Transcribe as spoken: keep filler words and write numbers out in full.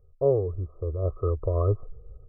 "Oh," he said, after a pause,